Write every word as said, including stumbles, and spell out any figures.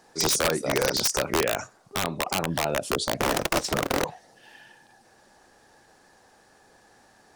to spite you guys and stuff. Yeah, I don't, I don't buy that for a second. Yeah, that's not real.